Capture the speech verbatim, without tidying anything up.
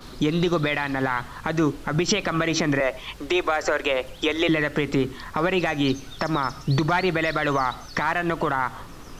ಎಂದಿಗೂ ಬೇಡ ಅನ್ನಲ್ಲ. ಅದು ಅಭಿಷೇಕ್ ಅಂಬರೀಷ್ ಅಂದರೆ ಡಿ ಬಾಸ್ ಅವ್ರಿಗೆ ಎಲ್ಲಿಲ್ಲದ ಪ್ರೀತಿ. ಅವರಿಗಾಗಿ ತಮ್ಮ ದುಬಾರಿ ಬೆಲೆ ಬಾಳುವ ಕಾರನ್ನು ಕೂಡ